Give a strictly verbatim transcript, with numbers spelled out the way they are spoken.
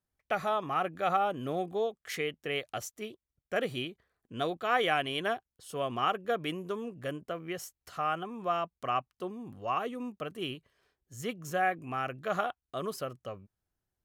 ष्टः मार्गः नो-गो क्षेत्रे अस्ति तर्हि नौकायानेन स्वमार्गबिन्दुं गन्तव्यस्थानं वा प्राप्तुं वायुं प्रति ज़िग्ज़्याग् मार्गः अनुसर्तव्यः।